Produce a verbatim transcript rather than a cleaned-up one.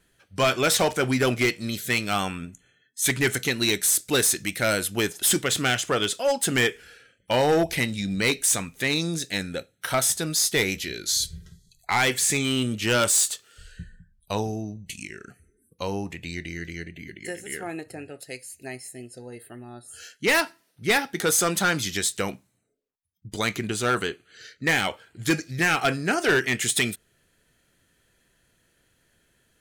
But let's hope that we don't get anything um significantly explicit, because with Super Smash Bros. Ultimate, oh, can you make some things in the custom stages? I've seen just, oh dear. Oh, dear, dear, dear, dear, dear, dear. This is why Nintendo takes nice things away from us. Yeah, yeah, because sometimes you just don't blank and deserve it. Now, the, now another interesting